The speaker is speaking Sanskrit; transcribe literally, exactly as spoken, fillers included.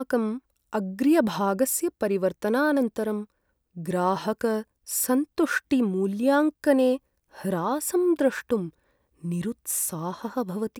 अस्माकम् अग्र्यभागस्य परिवर्तनानन्तरं ग्राहकसन्तुष्टिमूल्याङ्कने ह्रासं द्रष्टुं निरुत्साहः भवति।